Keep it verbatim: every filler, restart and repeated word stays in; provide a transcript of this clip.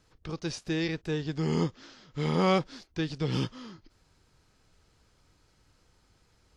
protesteren tegen de... Uh, tegen de...